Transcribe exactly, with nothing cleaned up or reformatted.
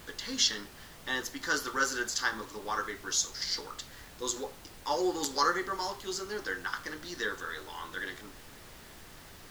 precipitation, and it's because the residence time of the water vapor is so short. Those all of those water vapor molecules in there, they're not going to be there very long. They're going to